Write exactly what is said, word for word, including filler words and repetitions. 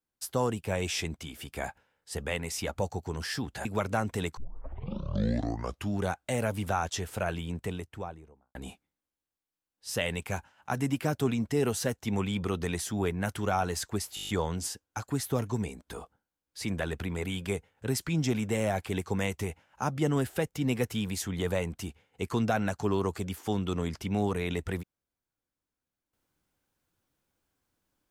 storica e scientifica, sebbene sia poco conosciuta, riguardante le loro natura era vivace fra gli intellettuali romani. Seneca ha dedicato l'intero settimo libro delle sue Naturales Questions a questo argomento. Sin dalle prime righe respinge l'idea che le comete abbiano effetti negativi sugli eventi e condanna coloro che diffondono il timore e le previsioni.